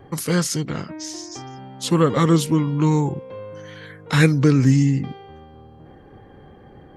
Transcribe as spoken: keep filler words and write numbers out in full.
Confessing us so that others will know and believe